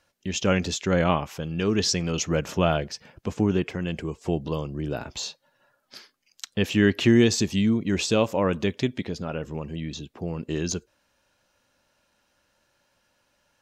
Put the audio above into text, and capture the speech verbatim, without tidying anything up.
you're starting to stray off and noticing those red flags before they turn into a full-blown relapse. If you're curious if you yourself are addicted, because not everyone who uses porn is,